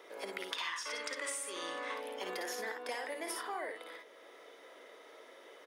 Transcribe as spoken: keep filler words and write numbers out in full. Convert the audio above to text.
and be cast into the sea, and does not doubt in his heart,